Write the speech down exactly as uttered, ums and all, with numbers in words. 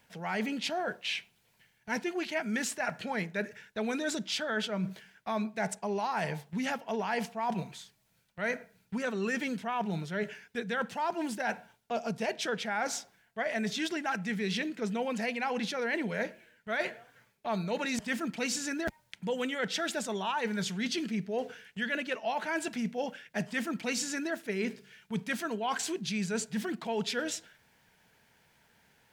thriving church. And I think we can't miss that point, that, that when there's a church um, um, that's alive, we have alive problems, right? We have living problems, right? There are problems that a, a dead church has, right? And it's usually not division because no one's hanging out with each other anyway, right? Um, nobody's different places in there. But when you're a church that's alive and that's reaching people, you're going to get all kinds of people at different places in their faith with different walks with Jesus, different cultures.